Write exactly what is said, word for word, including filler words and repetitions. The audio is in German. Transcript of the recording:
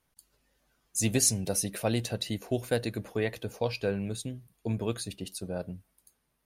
Sie wissen, dass Sie qualitativ hochwertige Projekte vorstellen müssen, um berücksichtigt zu werden.